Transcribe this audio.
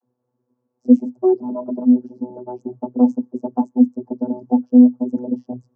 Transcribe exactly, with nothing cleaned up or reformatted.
Существует много других жизненно важных вопросов безопасности, которые также необходимо решать.